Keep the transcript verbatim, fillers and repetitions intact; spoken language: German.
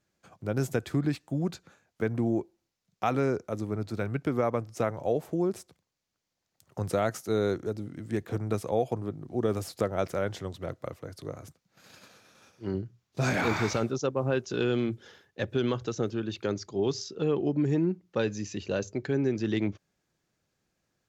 Und dann ist es natürlich gut, wenn du alle, also wenn du zu deinen Mitbewerbern sozusagen aufholst und sagst, äh, also wir können das auch und oder das sozusagen als Alleinstellungsmerkmal vielleicht sogar hast. Mhm. Naja. Interessant ist aber halt, ähm, Apple macht das natürlich ganz groß äh, oben hin, weil sie es sich leisten können, denn sie legen